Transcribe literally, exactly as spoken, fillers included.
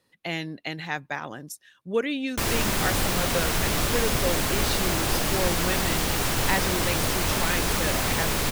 and and have balance. What do you think are some of the kind of critical issues for women as it relates to trying to have